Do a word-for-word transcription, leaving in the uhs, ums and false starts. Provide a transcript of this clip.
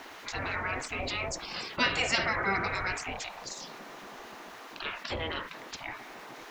of my Redskin jeans, but the zipper part of my Redskin jeans. In and out.